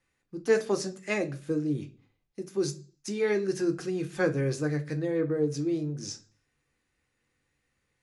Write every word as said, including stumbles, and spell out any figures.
But that wasn't egg, Philly. It was dear little clean feathers like a canary bird's wings.